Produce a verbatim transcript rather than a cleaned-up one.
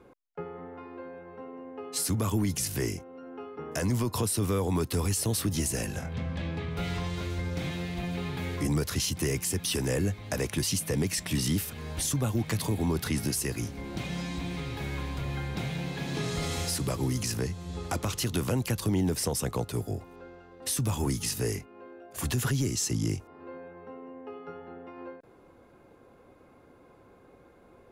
Subaru X V, un nouveau crossover au moteur essence ou diesel. Une motricité exceptionnelle avec le système exclusif Subaru quatre roues motrices de série. Subaru X V à partir de vingt-quatre mille neuf cent cinquante euros. Subaru X V, vous devriez essayer.